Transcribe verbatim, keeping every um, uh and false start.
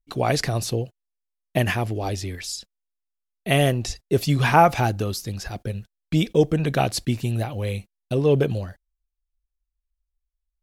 wise counsel and have wise ears. And if you have had those things happen, be open to God speaking that way a little bit more.